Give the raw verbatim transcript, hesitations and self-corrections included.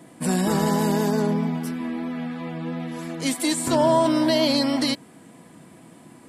Wärmt ist die Sonne in die